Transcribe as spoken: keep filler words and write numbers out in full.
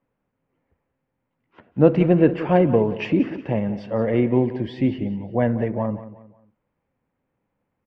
Not even the tribal chieftains are able to see him when they want.